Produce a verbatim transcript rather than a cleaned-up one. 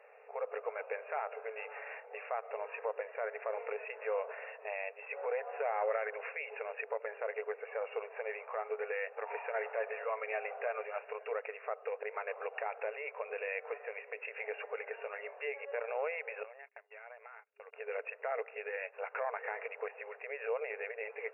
ancora per come è pensato, quindi di fatto non si può pensare di fare un presidio eh, di sicurezza a orari d'ufficio, non si può pensare che questa sia la soluzione vincolando delle professionalità e degli uomini all'interno di una struttura che di fatto rimane bloccata lì con delle questioni specifiche su quelli che sono gli impieghi. Per noi bisogna cambiare marcia, lo chiede la città, lo chiede la cronaca anche di questi ultimi giorni, ed è evidente che